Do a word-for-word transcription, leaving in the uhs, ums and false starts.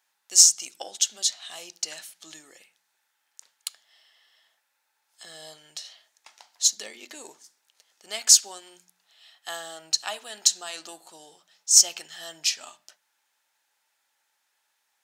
This is the ultimate high-def Blu-ray. And so there you go. The next one, and I went to my local second-hand shop